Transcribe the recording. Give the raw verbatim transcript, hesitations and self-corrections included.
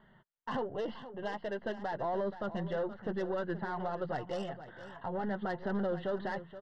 I wish that I could have took back all those fucking jokes, because it was a time where I was like, damn, I wonder if like some of those jokes I